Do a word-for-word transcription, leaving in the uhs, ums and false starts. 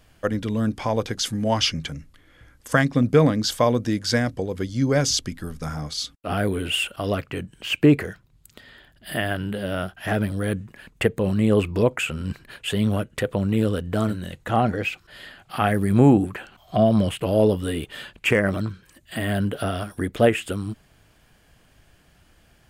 starting to learn politics from Washington. Franklin Billings followed the example of a U S Speaker of the House. I was elected Speaker, and uh, having read Tip O'Neill's books and seeing what Tip O'Neill had done in the Congress, I removed almost all of the chairmen and uh, replaced them.